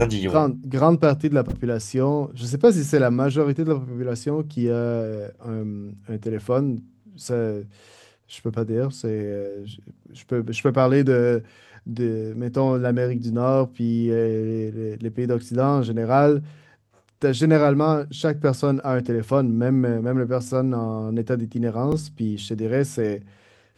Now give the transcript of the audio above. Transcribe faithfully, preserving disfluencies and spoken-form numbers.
Grande, grande, grande partie de la population, je ne sais pas si c'est la majorité de la population qui a euh, un, un téléphone. Ça, je peux pas dire. C'est, euh, je, je peux, je peux parler de, de mettons, l'Amérique du Nord, puis euh, les, les- les pays d'Occident en général. T'as- Généralement, chaque personne a un téléphone, même, euh, même les personnes en état d'itinérance. Puis je te dirais, c'est